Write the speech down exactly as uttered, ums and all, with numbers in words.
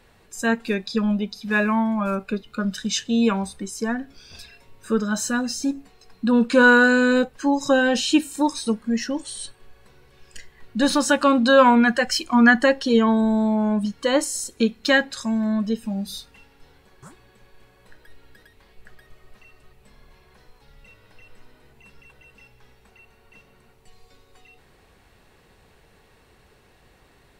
sacs euh, qui ont d'équivalent euh, que comme tricherie en spécial. Il faudra ça aussi. Donc euh, pour euh, Chifffours, donc Muchours, deux cent cinquante-deux en attaque, en attaque et en vitesse et quatre en défense.